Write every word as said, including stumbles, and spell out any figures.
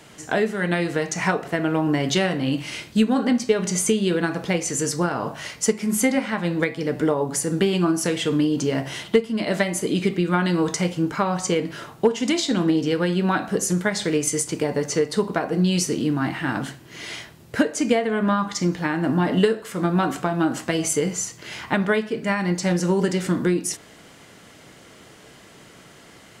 over and over to help them along their journey, you want them to be able to see you in other places as well. So consider having regular blogs and being on social media, looking at events that you could be running or taking part in, or traditional media where you might put some press releases together to talk about the news that you might have. Put together a marketing plan that might look from a month by month basis and break it down in terms of all the different routes.